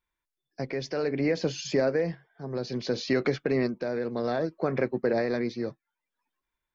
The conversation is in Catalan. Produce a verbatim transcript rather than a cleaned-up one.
Aquesta alegria s'associava amb la sensació que experimentava el malalt quan recuperava la visió.